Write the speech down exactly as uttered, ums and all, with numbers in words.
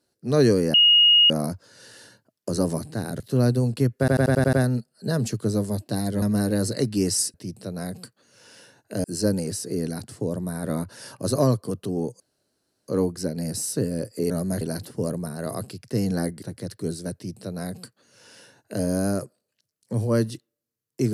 Nagyon jár a az Avatar. Tulajdonképpen nem csak az Avatarra, hanem erre az egész títanek zenész életformára, az alkotó rockzenész életformára, akik tényleg ezeket közvetítenek, hogy